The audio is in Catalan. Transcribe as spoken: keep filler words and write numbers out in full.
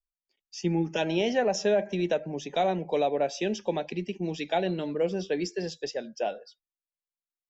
Simultanieja la seva activitat musical amb col·laboracions com a crític musical en nombroses revistes especialitzades.